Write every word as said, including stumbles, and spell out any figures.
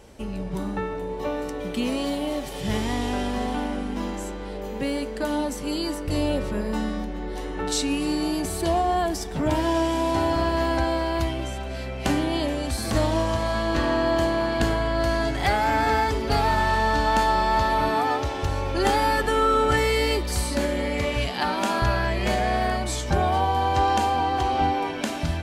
Give thanks because he's given Jesus Christ, his Son. And now let the weak say, I am strong